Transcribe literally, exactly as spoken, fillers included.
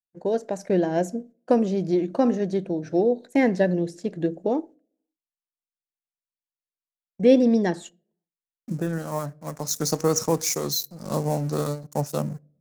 cause parce que l'asthme, comme j'ai dit, comme je dis toujours, c'est un diagnostic de quoi? D'élimination. Des ouais, ouais, parce que ça peut être autre chose avant de confirmer.